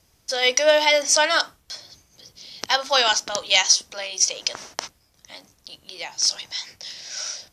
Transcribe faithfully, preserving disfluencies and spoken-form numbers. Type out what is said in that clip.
So go ahead and sign up. And before you ask about, yes, Blade's taken. And yeah, sorry man.